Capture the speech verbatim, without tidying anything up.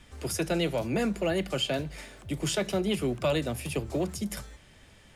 pour cette année, voire même pour l'année prochaine. Du coup, chaque lundi, je vais vous parler d'un futur gros titre